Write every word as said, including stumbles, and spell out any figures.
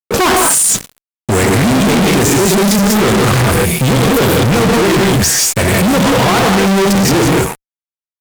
Plus, when you make decisions in your company, you live no great risks, and you have a lot of things to do.